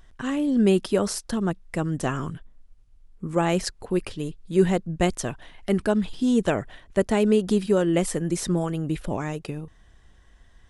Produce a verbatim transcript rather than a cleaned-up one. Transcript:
I'll make your stomach come down. Rise quickly, you had better, and come hither, that I may give you a lesson this morning before I go.